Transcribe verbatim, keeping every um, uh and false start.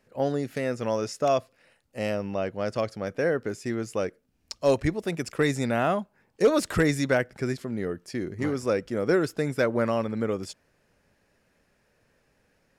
OnlyFans and all this stuff. And like when I talked to my therapist, he was like, oh, people think it's crazy now. It was crazy back because he's from New York too. He right. was like, you know, there was things that went on in the middle of the